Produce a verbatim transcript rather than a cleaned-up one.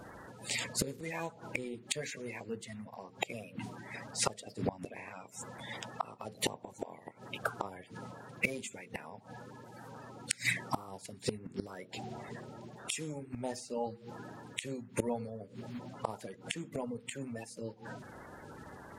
So if we have a tertiary halogen alkane, such as the one that I have uh, at the top of our, our page right now, uh, something like two methyl, two bromo, uh, sorry, two bromo, two methyl